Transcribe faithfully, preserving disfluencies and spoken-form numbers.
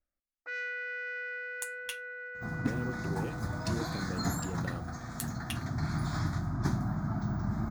Dero dwe tye ka menyo dye nam.